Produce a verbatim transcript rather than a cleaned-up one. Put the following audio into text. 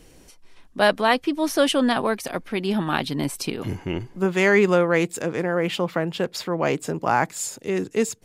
But Black people's social networks are pretty homogenous, too. Mm-hmm. The very low rates of interracial friendships for whites and Blacks is, is